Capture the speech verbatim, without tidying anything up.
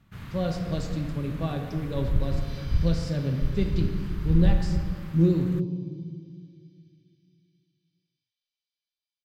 plus plus two twenty-five, three goes plus plus seven fifty. We'll next move